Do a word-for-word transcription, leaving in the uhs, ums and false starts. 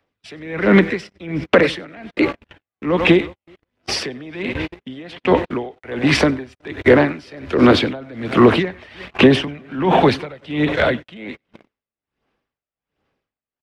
se mide. Realmente es impresionante lo que se mide, y esto lo realizan desde este gran Centro Nacional de Meteorología, que es un lujo estar aquí, aquí